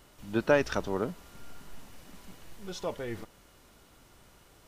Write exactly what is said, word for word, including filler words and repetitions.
de tijd gaat worden. We stappen even.